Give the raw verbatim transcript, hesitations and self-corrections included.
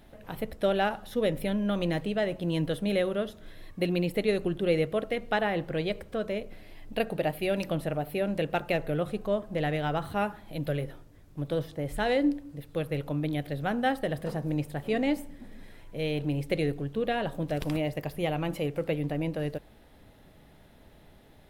aceptó la subvención nominativa de quinientos mil euros del Ministerio de Cultura y Deporte para el proyecto de recuperación y conservación del Parque Arqueológico de la Vega Baja en Toledo. Como todos ustedes saben, después del convenio a tres bandas de las tres administraciones, el Ministerio de Cultura, la Junta de Comunidades de Castilla-La Mancha y el propio Ayuntamiento de Toledo,